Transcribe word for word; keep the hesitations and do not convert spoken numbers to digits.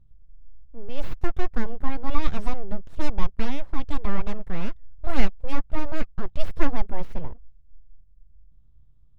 ব্যস্ততা কাম কৰিবলৈ এজন দুখীয়া বেপাৰীৰ সৈতে দৰদাম কৰা মোৰ আত্মীয়কলৈ মই অতিষ্ঠ হৈ পৰিছিলোঁ।